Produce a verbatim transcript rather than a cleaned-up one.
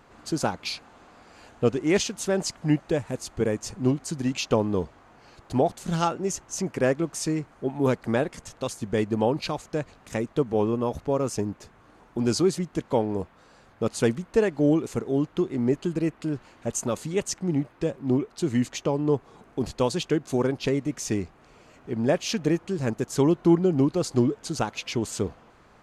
zu sechs. Nach den ersten zwanzig Minuten hat es bereits null zu drei gestanden. Die Machtverhältnisse sind geregelt und man hat gemerkt, dass die beiden Mannschaften keine Tabellennachbarn sind. Und so ist es weitergegangen. Nach zwei weiteren Goals für Olto im Mitteldrittel hat es nach vierzig Minuten null zu fünf gestanden und das war dort die Vorentscheidung. Im letzten Drittel haben die Solothurner nur das null zu sechs geschossen.